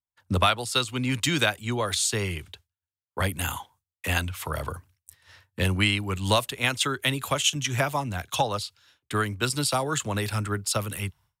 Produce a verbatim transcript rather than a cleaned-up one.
The Bible says when you do that, you are saved right now and forever. And we would love to answer any questions you have on that. Call us during business hours, one eight hundred seven eight